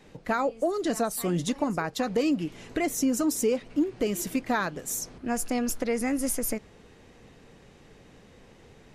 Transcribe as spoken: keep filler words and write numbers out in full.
Local onde as ações de combate à dengue precisam ser intensificadas. Nós temos trezentos e sessenta